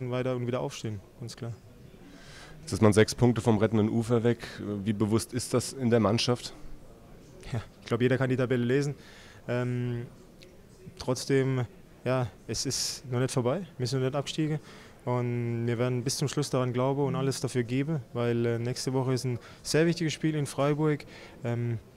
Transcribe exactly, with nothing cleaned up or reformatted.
weiter und wieder aufstehen, ganz klar. Jetzt ist man sechs Punkte vom rettenden Ufer weg. Wie bewusst ist das in der Mannschaft? Ja, ich glaube, jeder kann die Tabelle lesen. Ähm, trotzdem, ja, es ist noch nicht vorbei. Wir sind noch nicht abgestiegen. Und wir werden bis zum Schluss daran glauben und alles dafür geben, weil äh, nächste Woche ist ein sehr wichtiges Spiel in Freiburg. Ähm,